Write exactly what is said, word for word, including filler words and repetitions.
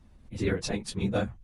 It irritates me though.